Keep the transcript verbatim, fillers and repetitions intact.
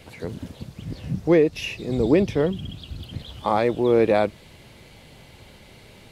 bathroom, which in the winter I would add